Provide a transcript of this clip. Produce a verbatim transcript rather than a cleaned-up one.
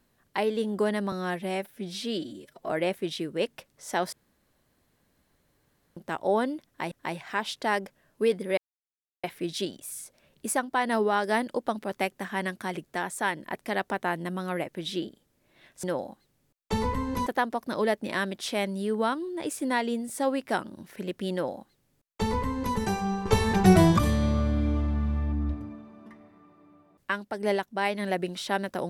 ay linggo ng mga refugee o Refugee Week sa taon ay, ay hashtag with refugees, isang panawagan upang protektahan ang kaligtasan at karapatan ng mga refugee. No. Tatampok na ulat ni Amit Chen Yuang na isinalin sa wikang Filipino. Ang paglalakbay ng labing siyam na taong